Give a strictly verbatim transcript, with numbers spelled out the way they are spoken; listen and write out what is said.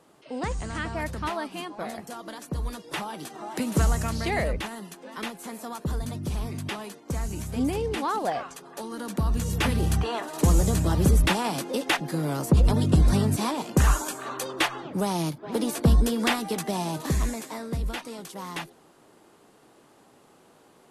Let's pack our Kala hamper. Shirt. Name wallet. All of the Barbies is pretty. Damn. All of the Barbies is bad. It girls, and we ain't playing tag. Rad, but he spank me when I get bad. I'm in L A, Rodeo Drive.